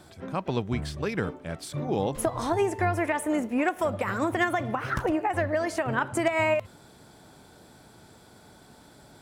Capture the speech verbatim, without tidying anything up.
A couple of weeks later at school. So all these girls are dressed in these beautiful gowns, and I was like, wow, you guys are really showing up today.